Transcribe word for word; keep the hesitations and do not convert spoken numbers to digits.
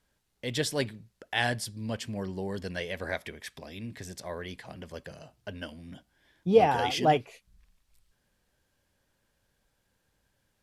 It just like adds much more lore than they ever have to explain because it's already kind of like a, a known yeah, location. Like